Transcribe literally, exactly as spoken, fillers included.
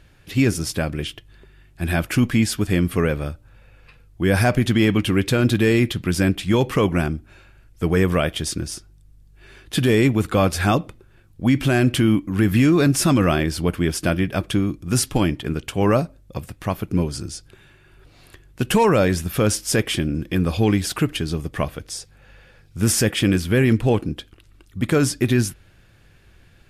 He has established, and have true peace with him forever. We are happy to be able to return today to present your program, The Way of Righteousness. Today, with God's help, we plan to review and summarize what we have studied up to this point in the Torah of the prophet Moses. The Torah is the first section in the Holy Scriptures of the prophets. This section is very important because it is